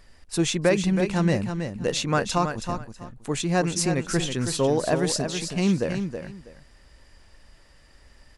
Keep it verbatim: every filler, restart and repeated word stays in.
So she begged him to come in, that she might talk with him, for she hadn't seen a Christian soul ever since she came there.